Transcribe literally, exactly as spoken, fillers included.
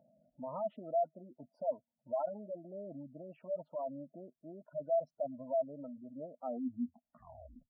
महाशिवरात्रि उत्सव वारंगल में रुद्रेश्वर स्वामी के एक हजार स्तंभ वाले मंदिर में आयोजित।